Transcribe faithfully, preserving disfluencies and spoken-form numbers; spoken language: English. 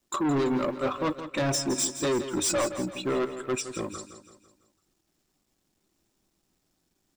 Cooling of a hot gaseous state results in pure crystals.